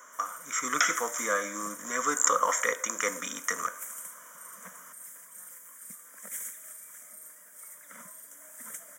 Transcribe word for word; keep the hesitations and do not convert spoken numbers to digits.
If you're looking for P R, you never thought of that thing can be eaten, right?